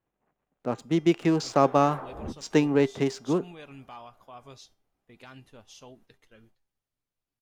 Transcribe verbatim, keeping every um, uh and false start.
Does B B Q Saba Stingray taste good? Somewhere in Balaclava's began to assault the crowd.